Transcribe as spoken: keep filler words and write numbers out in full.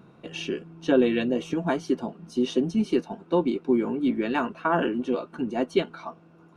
也是，这类人的循环系统及神经系统都比不容易原谅他人者更加健康。